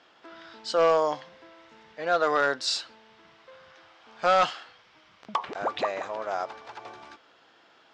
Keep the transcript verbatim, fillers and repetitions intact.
So, in other words, huh? Okay, hold up.